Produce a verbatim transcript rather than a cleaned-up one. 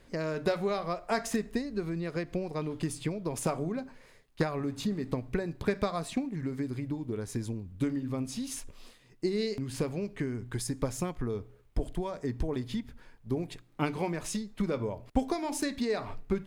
euh, d'avoir accepté de venir répondre à nos questions dans Ça roule, car le team est en pleine préparation du lever de rideau de la saison deux mille vingt-six, et nous savons que, que c'est pas simple pour toi et pour l'équipe, donc un grand merci tout d'abord. Pour commencer, Pierre, peux-tu